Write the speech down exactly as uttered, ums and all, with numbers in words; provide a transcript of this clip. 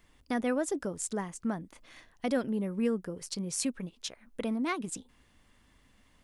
Now there was a ghost last month. I don't mean a real ghost in his supernature, but in a magazine.